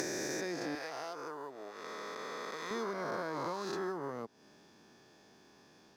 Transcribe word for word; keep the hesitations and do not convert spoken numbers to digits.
Go into your room.